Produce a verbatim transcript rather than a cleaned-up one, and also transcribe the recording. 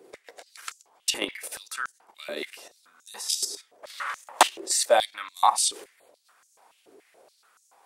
tank filter like this sphagnum moss.